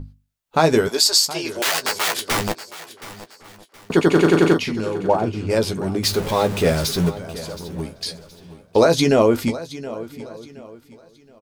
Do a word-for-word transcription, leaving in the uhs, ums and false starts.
Hi there, this is Steve. Don't you know why he hasn't released a podcast in the past several weeks? Well, as you know, if you